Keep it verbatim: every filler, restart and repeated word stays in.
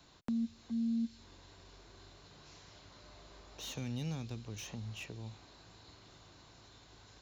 все не надо больше ничего.